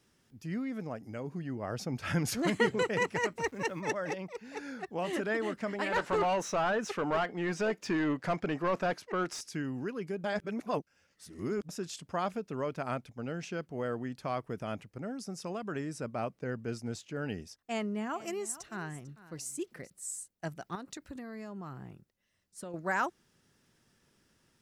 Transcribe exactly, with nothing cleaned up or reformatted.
Do you even like know who you are sometimes when you wake up in the morning? Well, today we're coming at it from all sides, from rock music to company growth experts to really good info. Message to Profit, the road to entrepreneurship, where we talk with entrepreneurs and celebrities about their business journeys. And now and it is now time, time for Secrets of the Entrepreneurial Mind. So, Ralph?